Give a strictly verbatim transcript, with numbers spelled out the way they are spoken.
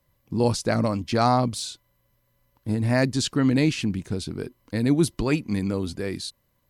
lost out on jobs, and had discrimination because of it. And it was blatant in those days.